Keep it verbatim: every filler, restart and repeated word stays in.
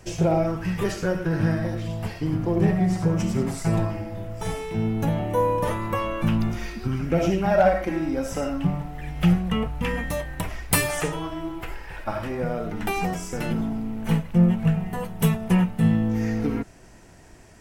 extraterrestre, imponentes construções do imaginar a criação, o sonho, a realização.